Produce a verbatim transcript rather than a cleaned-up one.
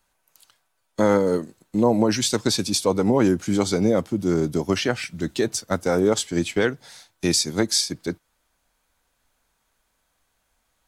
Euh, non, moi, juste après cette histoire d'amour, il y a eu plusieurs années un peu de, de recherche, de quête intérieure, spirituelle. Et c'est vrai que c'est peut-être